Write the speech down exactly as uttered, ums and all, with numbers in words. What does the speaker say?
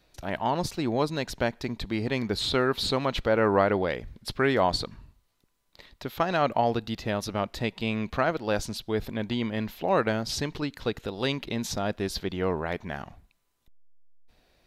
I honestly wasn't expecting to be hitting the serve so much better right away. It's pretty awesome. To find out all the details about taking private lessons with Nadim in Florida, simply click the link inside this video right now.